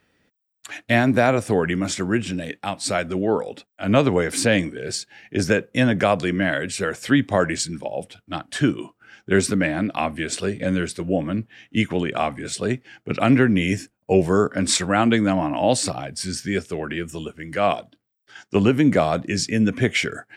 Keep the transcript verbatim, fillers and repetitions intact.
And that authority must originate outside the world. Another way of saying this is that in a godly marriage, there are three parties involved, not two. There's the man, obviously, and there's the woman, equally obviously, but underneath, over, and surrounding them on all sides is the authority of the living God. The living God is in the picture,